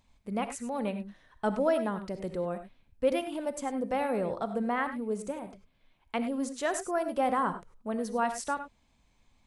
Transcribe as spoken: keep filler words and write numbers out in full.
The next morning, a boy knocked at the door, bidding him attend the burial of the man who was dead, and he was just going to get up when his wife stopped